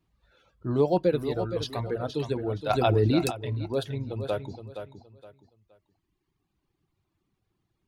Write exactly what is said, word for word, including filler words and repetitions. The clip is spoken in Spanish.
Luego perdieron los campeonatos de vuelta a The Elite en Wrestling Dontaku.